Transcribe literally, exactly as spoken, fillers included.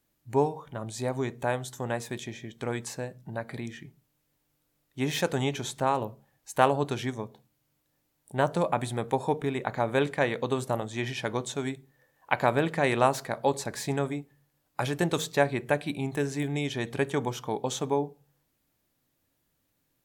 Boh nám zjavuje tajomstvo Najsvätejšej Trojice na kríži. Ježiša to niečo stálo, stálo ho to život. Na to, aby sme pochopili, aká veľká je odovzdanosť Ježiša k Otcovi, aká veľká je láska Otca k Synovi a že tento vzťah je taký intenzívny, že je treťou božskou osobou,